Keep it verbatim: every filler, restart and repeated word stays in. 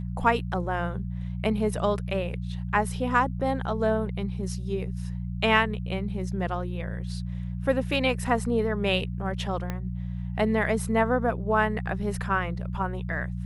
quite alone in his old age, as he had been alone in his youth and in his middle years. For the phoenix has neither mate nor children, and there is never but one of his kind upon the earth.